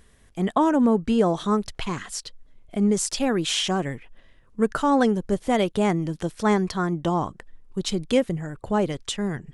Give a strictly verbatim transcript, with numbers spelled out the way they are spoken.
An automobile honked past, and Miss Terry shuddered, recalling the pathetic end of the Flanton dog, which had given her quite a turn.